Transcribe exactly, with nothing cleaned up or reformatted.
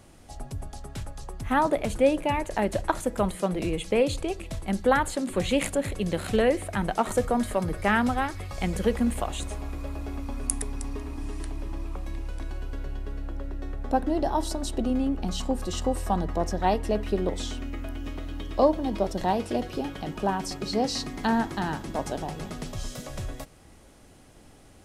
Haal de S D-kaart uit de achterkant van de U S B-stick en plaats hem voorzichtig in de gleuf aan de achterkant van de camera en druk hem vast. Pak nu de afstandsbediening en schroef de schroef van het batterijklepje los. Open het batterijklepje en plaats zes A A batterijen.